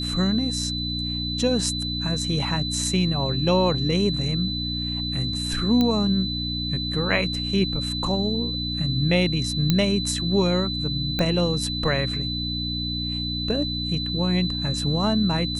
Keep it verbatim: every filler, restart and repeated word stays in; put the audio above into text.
furnace, just as he had seen our Lord lay them, and threw on a great heap of coal, and made his mates work the bellows bravely. But it weren't as one might